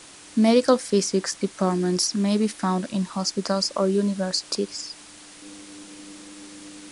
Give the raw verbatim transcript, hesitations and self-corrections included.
Medical physics departments may be found in hospitals or universities.